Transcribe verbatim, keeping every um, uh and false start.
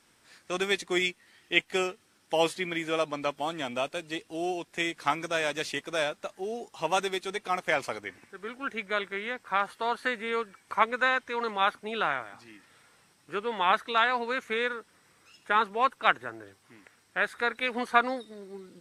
तो उहदे विच कोई एक पॉजिटिव मरीज वाला बंदा पहुंच जाता तो जे वो उत्थे खंघदा है या छिकदा है तो वो हवा दे विच उहदे कण फैल सकदे ने। ते बिल्कुल ठीक गल कही है, खास तौर से जे वो खंघदा है ते उहने मास्क नहीं लाया होया जी, जदों मास्क लाया होवे फिर चांस बहुत घट जांदे ने। इस करके हुण सानू